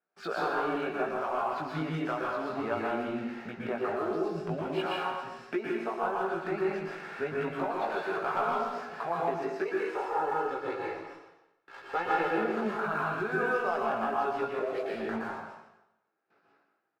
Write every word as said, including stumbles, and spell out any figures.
zu erregen, zu wiederzunehmen, mit der großen Botschaft, besser als du denkst, wenn du Gott vertraust, kommt es besser als du denkst. Deine Berufung kann höher sein, als du dir vorstellen kannst.